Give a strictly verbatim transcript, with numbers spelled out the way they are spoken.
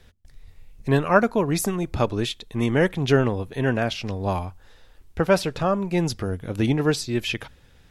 In an article recently published in the American Journal of International Law, Professor Tom Ginsberg of the University of Chicago